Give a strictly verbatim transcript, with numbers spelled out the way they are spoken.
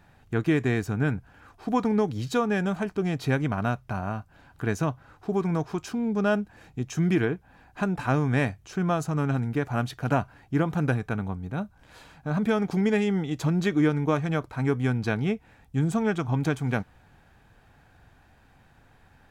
여기에 대해서는 후보 등록 이전에는 활동에 제약이 많았다. 그래서 후보 등록 후 충분한 준비를 한 다음에 출마 선언을 하는 게 바람직하다. 이런 판단했다는 겁니다. 한편 국민의힘 전직 의원과 현역 당협위원장이 윤석열 전 검찰총장